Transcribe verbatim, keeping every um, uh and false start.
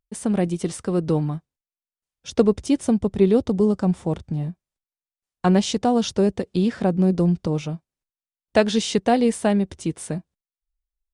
родительского дома, чтобы птицам по прилету было комфортнее. Она считала, что это и их родной дом тоже. Так же считали и сами птицы.